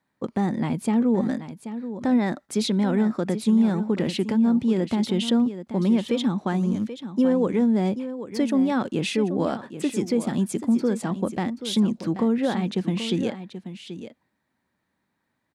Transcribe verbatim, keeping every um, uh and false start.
伙伴来加入我们。当然，即使没有任何的经验，或者是刚刚毕业的大学生，我们也非常欢迎。因为我认为，最重要也是我自己最想一起工作的小伙伴，是你足够热爱这份事业。